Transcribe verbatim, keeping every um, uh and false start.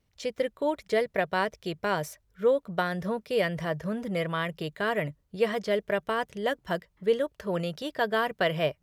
चित्रकूट जलप्रपात के पास रोक बांधों के अंधाधुंध निर्माण के कारण यह जलप्रपात लगभग विलुप्त होने की कगार पर है।